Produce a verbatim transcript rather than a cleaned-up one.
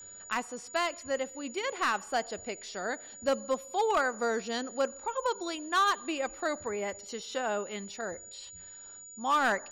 I suspect that if we did have such a picture, the before version would probably not be appropriate to show in church. Mark